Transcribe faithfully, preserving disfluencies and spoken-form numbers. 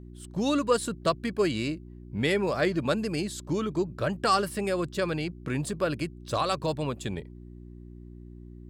School bus తప్పిపోయి, మేము ఐదు మందిమి స్కూలుకు గంట ఆలస్యంగా వచ్చామని ప్రిన్సిపాల్కి చాలా కోపమొచ్చింది.